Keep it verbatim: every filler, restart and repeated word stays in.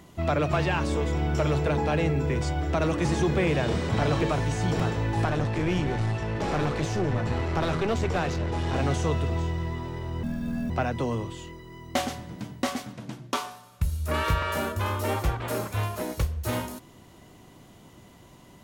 Para los payasos, para los transparentes, para los que se superan, para los que participan, para los que viven, para los que suman, para los que no se callan, para nosotros, para todos.